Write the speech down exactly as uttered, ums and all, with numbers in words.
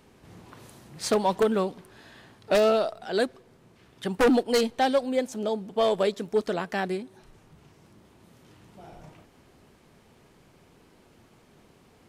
សូមអរគុណលោកអឺឥឡូវចំពោះមុខនេះតើលោកមានសំណូមពរអ្វីចំពោះតុលាការទេ